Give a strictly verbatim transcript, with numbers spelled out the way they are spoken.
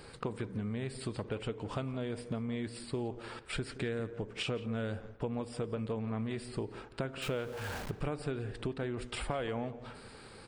Wszystko w jednym miejscu, zaplecze kuchenne jest na miejscu, wszystkie potrzebne pomoce będą na miejscu. Także prace tutaj już trwają.